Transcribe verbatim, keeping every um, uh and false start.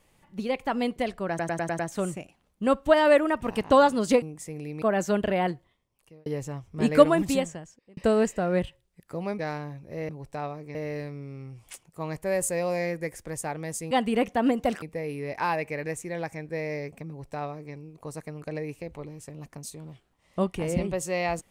directamente al corazón. Sí. No puede haber una porque ah, todas nos llegan sin corazón real. Qué belleza. Me ¿Y cómo mucho. empiezas en todo esto? A ver. ¿Cómo empiezas? Eh, me gustaba que, eh, con este deseo de, de expresarme sin directamente al y de, ah, de querer decirle a la gente que me gustaba, que cosas que nunca le dije, pues le decía en las canciones. Okay. Así empecé a